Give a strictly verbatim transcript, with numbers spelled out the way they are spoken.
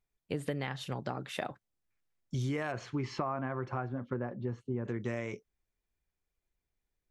is the National Dog Show. Yes, we saw an advertisement for that just the other day.